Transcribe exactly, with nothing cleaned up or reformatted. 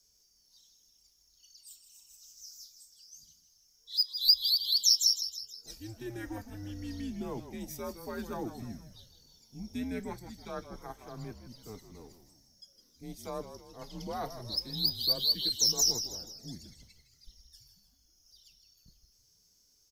Aqui não tem negócio de mimimi não, quem sabe faz ao vivo. Não tem negócio de estar com rachamento de canto não. Quem sabe arrumar, quem não sabe fica só na vontade. Cuida.